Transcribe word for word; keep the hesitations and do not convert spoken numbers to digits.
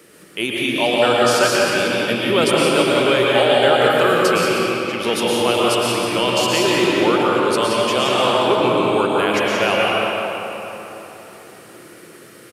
A P All-America second team, and U S P W A All-America third team. She was also a finalist for the Dawn Staley Award and was on the John R. Wooden Award National Ballot.